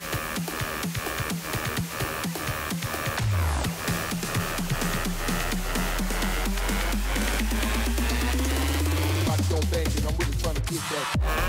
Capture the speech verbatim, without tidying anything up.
Rock your bang, and I'm really trying to get that.